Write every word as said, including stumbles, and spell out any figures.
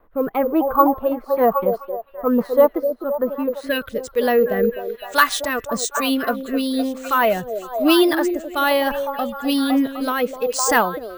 From every concave surface, from the surfaces of the huge circlets below them, flashed out a stream of green fire, green as the fire of green life itself.